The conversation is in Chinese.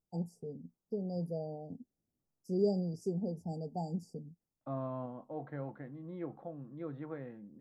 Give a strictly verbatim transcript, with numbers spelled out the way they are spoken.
半裙，就那种职业女性会穿的半裙。呃，OK OK，你你有空，你有机会